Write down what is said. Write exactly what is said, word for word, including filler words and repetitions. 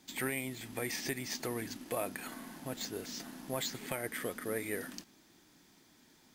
Strange Vice City Stories bug. Watch this. Watch the fire truck right here.